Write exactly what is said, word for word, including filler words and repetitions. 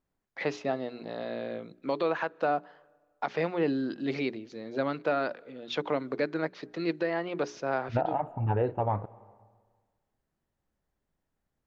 بحس يعني ان آه، الموضوع ده حتى افهمه لل- لغيري، زي, زي ما انت. يعني شكرا بجد انك فدتني بده يعني، بس لا هفيده. عفوا، على ايه؟ طبعا.